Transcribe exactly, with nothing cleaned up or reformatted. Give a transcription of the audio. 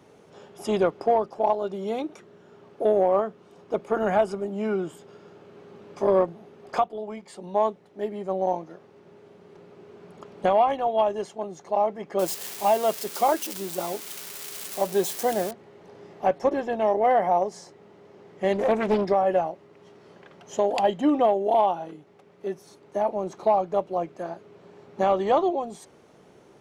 It's either poor quality ink or the printer hasn't been used for a couple of weeks, a month, maybe even longer. Now I know why this one is clogged, because I left the cartridges out of this printer. I put it in our warehouse and everything dried out. So I do know why it's that one's clogged up like that. Now the other ones,